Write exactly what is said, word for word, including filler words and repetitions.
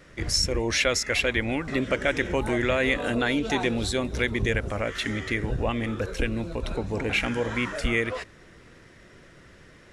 Să reușească așa de mult. Din păcate, podul Iulaie, înainte de muzeon, trebuie de reparat cimitirul. Oameni bătrâni nu pot coborî și am vorbit ieri